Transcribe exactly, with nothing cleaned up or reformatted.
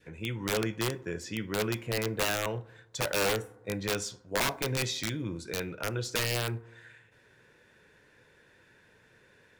And he really did this. He really came down to earth and just walk in his shoes and understand